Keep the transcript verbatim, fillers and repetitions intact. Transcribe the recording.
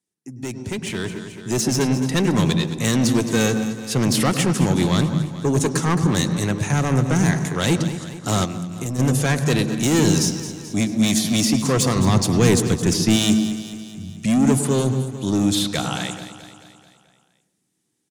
Big picture, this is a tender moment. It ends with uh, some instruction from Obi-Wan, but with a compliment and a pat on the back, right? Um, and then the fact that it is, we, we, we see Coruscant in lots of ways, but to see beautiful blue sky,